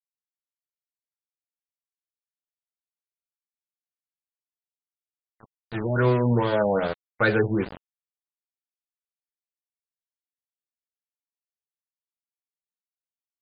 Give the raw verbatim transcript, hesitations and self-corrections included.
Agora uma paisagista.